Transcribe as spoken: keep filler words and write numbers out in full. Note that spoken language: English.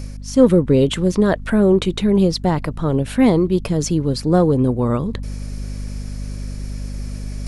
Silverbridge was not prone to turn his back upon a friend because he was low in the world.